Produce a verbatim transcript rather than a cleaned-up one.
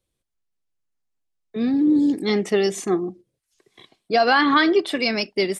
Hımm, enteresan. Ya, ben hangi tür yemekleri